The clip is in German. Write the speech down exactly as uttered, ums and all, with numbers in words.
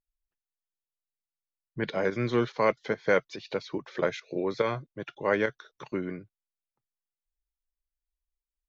Mit Eisensulfat verfärbt sich das Hutfleisch rosa, mit Guaiac grün.